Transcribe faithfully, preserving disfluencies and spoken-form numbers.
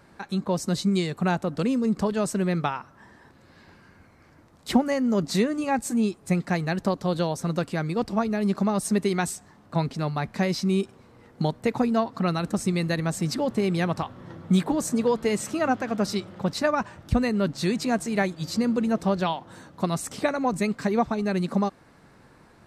インコースの侵入、この後ドリームに登場するメンバー。去年のじゅうにがつに前回ナルト登場、その時は見事ファイナルに駒を進めています。今季の巻き返しにもってこいのこのナルト水面でありますいち号艇宮本、にコースに号艇隙柄貴俊、こちらは去年のじゅういちがつ以来いちねんぶりの登場。この隙柄も前回はファイナルに駒